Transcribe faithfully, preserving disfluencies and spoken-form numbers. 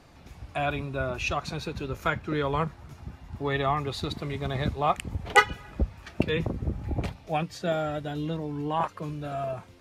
adding the shock sensor to the factory alarm. Way to arm the system, you're going to hit lock. Okay, once uh, that little lock on the